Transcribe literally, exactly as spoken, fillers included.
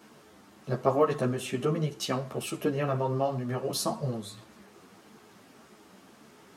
La parole est à Monsieur Dominique Tian, pour soutenir l'amendement numéro cent onze.